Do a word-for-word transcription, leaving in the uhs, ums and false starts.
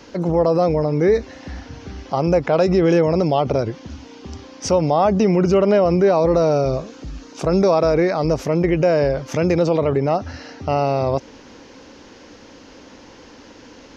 போட தான் கொண்டாந்து அந்த கடைக்கு வெளியே கொண்டாந்து மாட்டுறாரு. ஸோ மாட்டி முடிச்ச உடனே வந்து அவரோட ஃப்ரெண்டு வராரு. அந்த ஃப்ரெண்டுக்கிட்ட ஃப்ரெண்டு என்ன சொல்கிறார் அப்படின்னா,